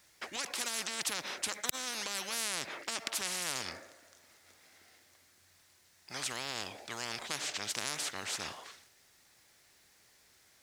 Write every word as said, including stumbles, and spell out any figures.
What can I do to, to earn my way up to him? And those are all the wrong questions to ask ourselves.